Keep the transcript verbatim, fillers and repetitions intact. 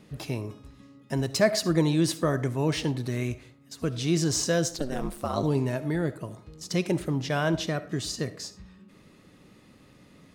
king. And the text we're going to use for our devotion today is what Jesus says to them following that miracle. It's taken from John chapter six.